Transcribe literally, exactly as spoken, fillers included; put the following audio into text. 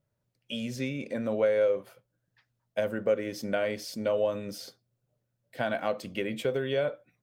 easy in the way of everybody's nice, no one's kinda out to get each other yet.